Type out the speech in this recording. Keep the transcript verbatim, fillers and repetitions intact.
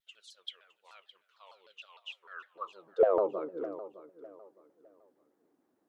Center of College, Oxford, was a